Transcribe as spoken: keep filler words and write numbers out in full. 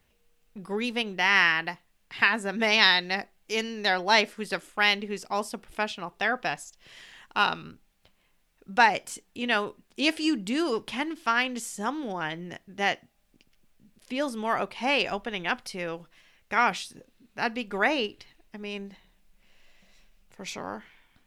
grieving dad has a man in their life who's a friend, who's also a professional therapist. Um, but, you know, if you do can find someone that feels more okay opening up to, gosh, that'd be great. I mean, for sure.